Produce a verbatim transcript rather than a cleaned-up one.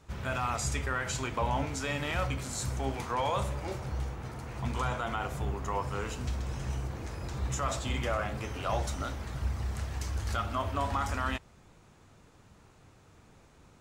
That uh, sticker actually belongs there now because it's four-wheel drive. I'm glad they made a four-wheel drive version. I trust you to go out and get the ultimate. Not, not mucking around.